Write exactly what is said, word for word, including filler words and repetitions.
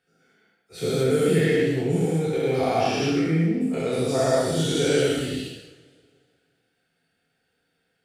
Das für den öffentlich-rechtlichen Rundfunk eine demokratische Bewegung, also dass man sagt, es ist öffentlich